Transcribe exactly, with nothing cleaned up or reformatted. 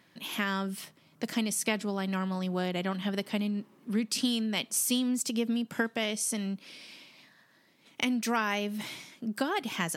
have the kind of schedule I normally would. I don't have the kind of routine that seems to give me purpose and and drive. God has